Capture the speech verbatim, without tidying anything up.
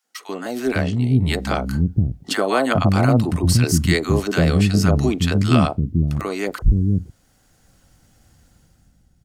Szło najwyraźniej nie tak. Działania aparatu brukselskiego wydają się zabójcze dla projektu.